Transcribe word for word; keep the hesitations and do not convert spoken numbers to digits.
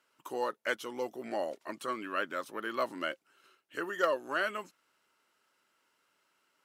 caught at your local mall. I'm telling you, right? That's where they love them at. Here we go. Random